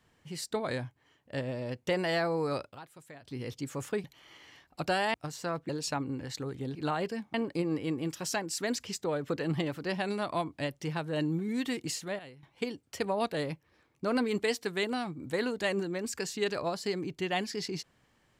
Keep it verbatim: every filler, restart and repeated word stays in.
historie, øh, den er jo ret forfærdelig, at de får fri. Og der er, og så bliver alle sammen slået ihjel i Lejde. En, en interessant svensk historie på den her, for det handler om, at det har været en myte i Sverige helt til vore dage. Nogle af mine bedste venner, veluddannede mennesker, siger det også, at i det danske